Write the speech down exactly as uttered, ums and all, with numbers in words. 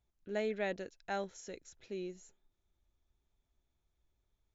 Lay red at L six, please.